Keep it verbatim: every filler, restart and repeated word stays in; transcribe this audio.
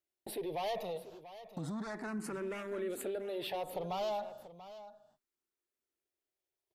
से रिवायत है, हुजूर अकरम सल्लल्लाहु अलैहि वसल्लम ने इरशाद फरमाया,